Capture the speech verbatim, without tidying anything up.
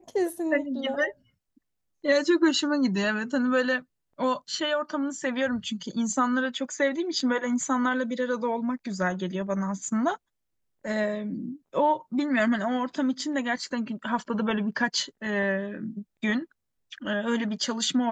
Hani Kesinlikle. gibi. Ya çok hoşuma gidiyor, evet. Hani böyle o şey ortamını seviyorum çünkü insanları çok sevdiğim için böyle insanlarla bir arada olmak güzel geliyor bana aslında. Ee, O bilmiyorum, hani o ortam için de gerçekten gün- haftada böyle birkaç e, gün e, öyle bir çalışma